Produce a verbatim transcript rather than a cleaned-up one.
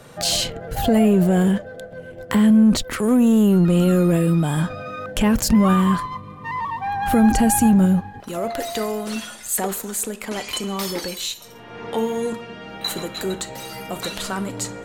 rich flavour and dreamy aroma. Carte Noire from Tassimo. You're up at dawn, selflessly collecting our rubbish, all for the good of the planet